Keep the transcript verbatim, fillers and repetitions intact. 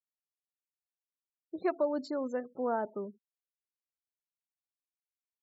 Я получил зарплату.